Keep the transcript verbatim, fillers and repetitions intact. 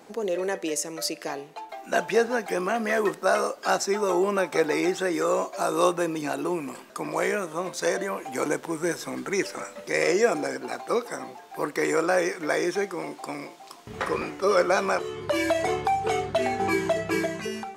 Poner una pieza musical. La pieza que más me ha gustado ha sido una que le hice yo a dos de mis alumnos. Como ellos son serios, yo les puse sonrisa, que ellos la, la tocan, porque yo la, la hice con, con, con todo el alma.